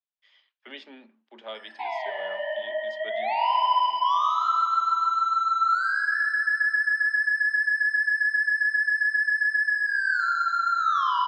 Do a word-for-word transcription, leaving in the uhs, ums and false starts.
Für mich ein brutal wichtiges Thema, ja. Wie, wie ist es bei dir?